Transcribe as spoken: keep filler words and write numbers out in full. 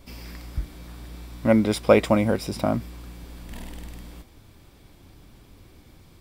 I'm going to just play twenty hertz this time.